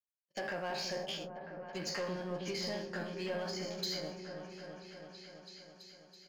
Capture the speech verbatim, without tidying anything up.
Acabar-se aquí, fins que una notícia canvia la situació.